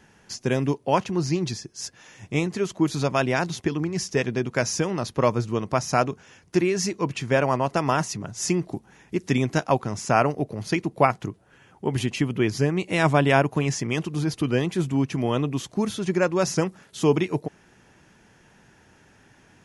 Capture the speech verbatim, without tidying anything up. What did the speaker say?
mostrando ótimos índices. Entre os cursos avaliados pelo Ministério da Educação nas provas do ano passado, treze obtiveram a nota máxima, cinco, e trinta alcançaram o conceito quatro. O objetivo do exame é avaliar o conhecimento dos estudantes do último ano dos cursos de graduação sobre o